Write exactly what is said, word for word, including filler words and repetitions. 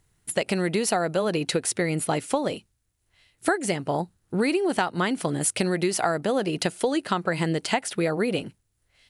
that can reduce our ability to experience life fully. For example, reading without mindfulness can reduce our ability to fully comprehend the text we are reading.